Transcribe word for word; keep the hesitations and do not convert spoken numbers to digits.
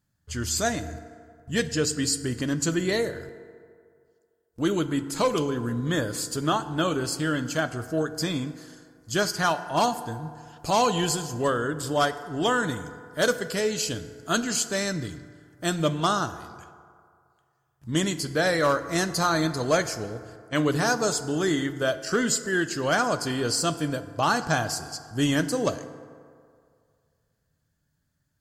What you're saying, you'd just be speaking into the air. We would be totally remiss to not notice here in chapter fourteen just how often Paul uses words like learning, edification, understanding, and the mind. Many today are anti-intellectual and would have us believe that true spirituality is something that bypasses the intellect.